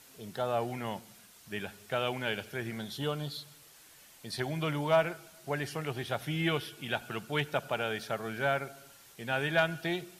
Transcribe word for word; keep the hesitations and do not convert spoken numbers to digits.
en cada, uno de las, cada una de las tres dimensiones. En segundo lugar, cuáles son los desafíos y las propuestas para desarrollar en adelante.